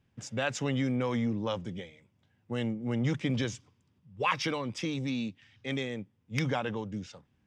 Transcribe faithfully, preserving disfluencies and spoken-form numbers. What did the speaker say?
That's when you know you love the game. When, when you can just watch it on T V and then you got to go do something.